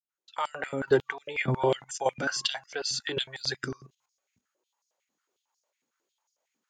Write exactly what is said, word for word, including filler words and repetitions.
earned her the Tony Award for Best Actress in a Musical.